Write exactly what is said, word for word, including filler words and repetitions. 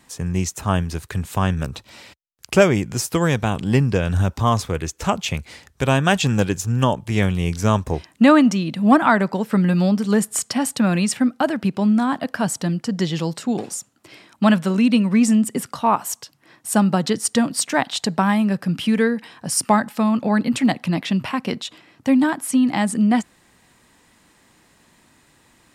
in these times of confinement. Chloe, the story about Linda and her password is touching, but I imagine that it's not the only example. No, indeed. One article from Le Monde lists testimonies from other people not accustomed to digital tools. One of the leading reasons is cost. Some budgets don't stretch to buying a computer, a smartphone, or an internet connection package. They're not seen as necessary.